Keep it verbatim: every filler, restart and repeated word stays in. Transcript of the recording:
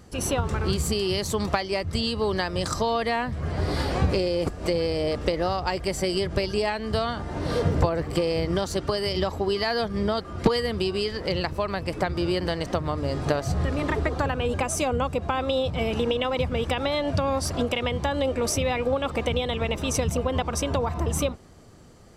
Y sí, es un paliativo, una mejora, este, pero hay que seguir peleando porque no se puede, los jubilados no pueden vivir en la forma en que están viviendo en estos momentos. También respecto a la medicación, ¿no? Que PAMI eh, eliminó varios medicamentos, incrementando inclusive algunos que tenían el beneficio del cincuenta por ciento o hasta el cien por ciento.